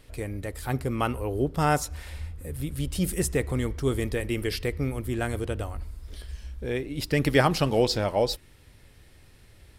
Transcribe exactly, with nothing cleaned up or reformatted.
Der kranke Mann Europas. Wie, wie tief ist der Konjunkturwinter, in dem wir stecken, und wie lange wird er dauern? Ich denke, wir haben schon große Herausforderungen.